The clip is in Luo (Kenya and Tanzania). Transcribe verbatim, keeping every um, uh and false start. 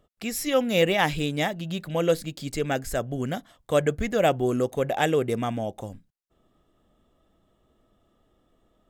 Kisii ong'ere ahinya gi gik molos gi kite mag sabun kod pidho rabolo kod alode mamoko.